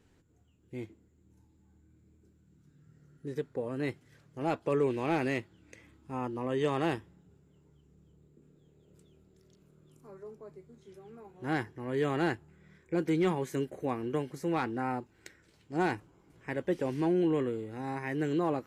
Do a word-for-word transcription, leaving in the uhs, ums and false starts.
nè đi tiếp bỏ này nó là bao lù nó là này à nó là do này nè nó là do này lần thứ nhau họ sống khoảng trong cái sống bản là nè hai đứa bé cho mong luôn rồi hai nâng nó là